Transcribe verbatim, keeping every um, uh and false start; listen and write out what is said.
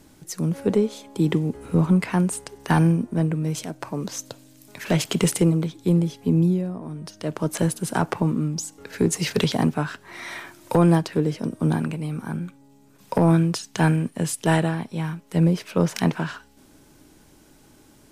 für dich, die du hören kannst, dann, wenn du Milch abpumpst. Vielleicht geht es dir nämlich ähnlich wie mir und der Prozess des Abpumpens fühlt sich für dich einfach unnatürlich und unangenehm an. Und dann ist leider ja der Milchfluss einfach